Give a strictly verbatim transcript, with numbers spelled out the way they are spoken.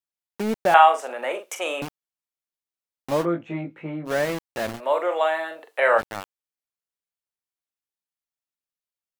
two thousand eighteen MotoGP race at Motorland Aragon.